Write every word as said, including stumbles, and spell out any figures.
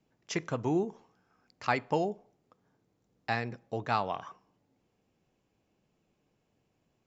Chic-A-Boo, Typo, and Ogawa.